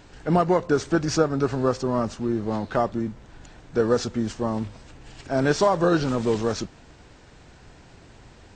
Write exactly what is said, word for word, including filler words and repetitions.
In my book, there's fifty-seven different restaurants we've um, copied their recipes from, and it's our version of those recipes.